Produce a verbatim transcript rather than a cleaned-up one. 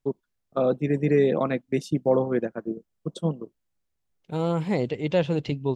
আহ, ধীরে ধীরে অনেক বেশি বড় হয়ে দেখা দিবে। বুঝছো বন্ধু? আহ হ্যাঁ, এটা এটা আসলে ঠিক বলছো।